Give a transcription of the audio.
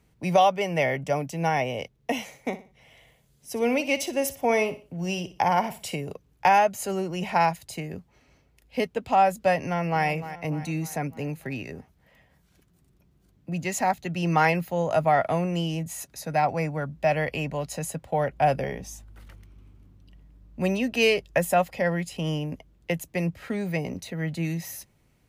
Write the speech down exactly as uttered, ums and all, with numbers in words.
We've all been there. Don't deny it. So when we get to this point, we have to, absolutely have to, hit the pause button on life and do something for you. We just have to be mindful of our own needs so that way we're better able to support others. When you get a self-care routine, it's been proven to reduce